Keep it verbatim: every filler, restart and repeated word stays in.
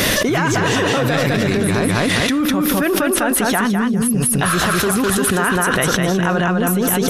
Ja, du, vor fünfundzwanzig Jahren mindestens. Also ich habe versucht, das nachzurechnen, aber da muss ich